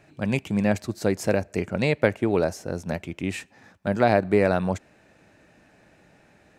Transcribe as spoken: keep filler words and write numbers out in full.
Mert Nicki Minaj cuccait szerették a népek, jó lesz ez nekik is, mert lehet bé el em most